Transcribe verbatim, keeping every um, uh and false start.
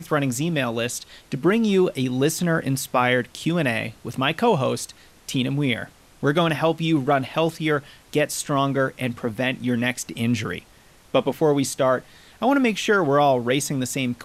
Running's email list to bring you a listener-inspired Q and A with my co-host, Tina Muir. We're going to help you run healthier, get stronger, and prevent your next injury. But before we start, I want to make sure we're all racing the same